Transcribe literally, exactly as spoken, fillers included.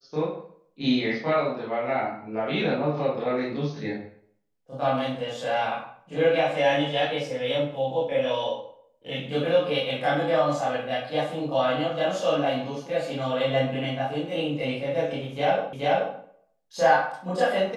esto, y es para donde va la, la vida, ¿no? Para donde va la industria. Totalmente, o sea, yo creo que hace años ya que se veía un poco, pero eh, yo creo que el cambio que vamos a ver de aquí a cinco años, ya no solo en la industria, sino en la implementación de la inteligencia artificial, artificial. O sea, mucha gente